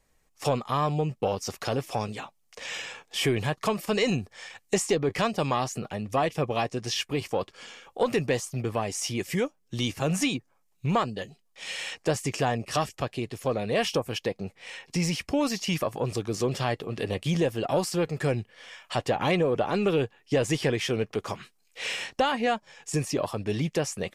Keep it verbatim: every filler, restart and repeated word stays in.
von Almond Boards of California. Schönheit kommt von innen, ist ja bekanntermaßen ein weit verbreitetes Sprichwort. Und den besten Beweis hierfür liefern sie: Mandeln. Dass die kleinen Kraftpakete voller Nährstoffe stecken, die sich positiv auf unsere Gesundheit und Energielevel auswirken können, hat der eine oder andere ja sicherlich schon mitbekommen. Daher sind sie auch ein beliebter Snack